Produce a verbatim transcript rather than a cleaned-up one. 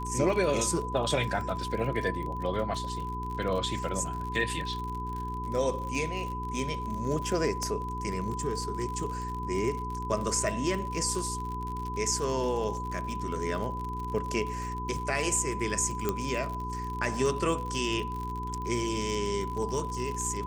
Sí, no lo veo, eso... no, son encantantes, pero es lo que te digo, lo veo más así. Pero sí, perdona, ¿qué decías? No, tiene, tiene mucho de eso, tiene mucho de eso. De hecho, de cuando salían esos, esos capítulos, digamos, porque está ese de la ciclovía, hay otro que eh, Bodoque se